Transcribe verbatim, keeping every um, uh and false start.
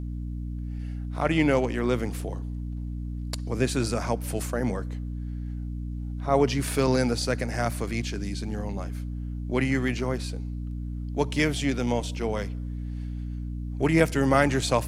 How do you know what you're living for? Well, this is a helpful framework. How would you fill in the second half of each of these in your own life? What do you rejoice in? What gives you the most joy? What do you have to remind yourself